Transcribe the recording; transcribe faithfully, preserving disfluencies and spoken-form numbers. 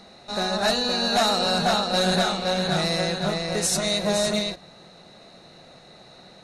अल्लाह करम है भक्त से हरे